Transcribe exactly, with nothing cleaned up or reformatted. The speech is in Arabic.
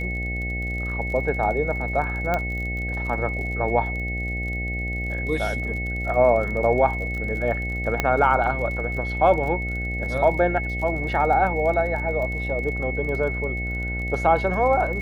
خبطت علينا، فتحنا، اتحركوا روحوا. وش اه نروحوا من الاخر. طب احنا لا على قهوه، طب احنا اصحاب اهو، اصحاب باين احنا اصحاب، مش على قهوه ولا اي حاجه، واقفين شبابيكنا والدنيا زي الفل. بس عشان هو